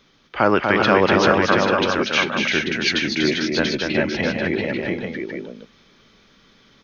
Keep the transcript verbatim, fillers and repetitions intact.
Pilot fatalities are factors which contribute to the extended campaign feeling.